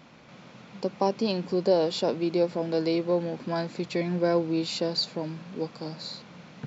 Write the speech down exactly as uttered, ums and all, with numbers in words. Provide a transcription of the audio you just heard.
the party included A short video from the Labour Movement featuring well wishes from workers